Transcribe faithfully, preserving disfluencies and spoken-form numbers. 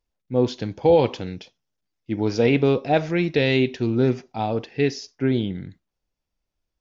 Most important, he was able every day to live out his dream.